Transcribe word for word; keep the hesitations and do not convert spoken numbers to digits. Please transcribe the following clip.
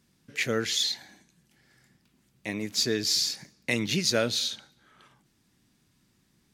scriptures, and it says, and Jesus